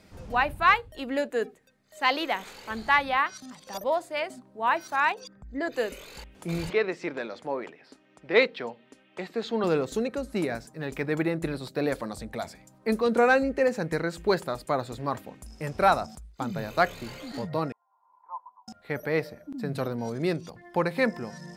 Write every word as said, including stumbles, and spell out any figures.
Wi-Fi y Bluetooth. Salidas, pantalla, altavoces, Wi-Fi, Bluetooth. Ni qué decir de los móviles. De hecho, este es uno de los únicos días en el que deberían tener sus teléfonos en clase. Encontrarán interesantes respuestas para su smartphone. Entradas, pantalla táctil, botones, G P S, sensor de movimiento. Por ejemplo,